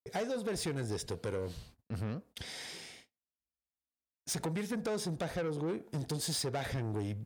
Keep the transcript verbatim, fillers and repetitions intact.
Hay dos versiones de esto, pero uh-huh. se convierten todos en pájaros, güey. Entonces se bajan, güey.